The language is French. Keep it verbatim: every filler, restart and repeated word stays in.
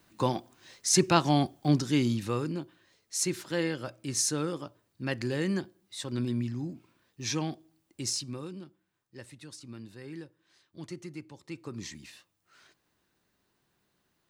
quand ses parents, André et Yvonne, ses frères et sœurs, Madeleine, surnommée Milou, Jean et Simone, la future Simone Veil, ont été déportés comme juifs.